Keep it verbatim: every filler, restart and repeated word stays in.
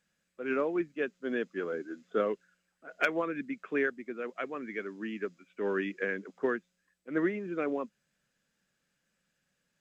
but it always gets manipulated. So I, I wanted to be clear because I, I wanted to get a read of the story. And, of course, and the reason I want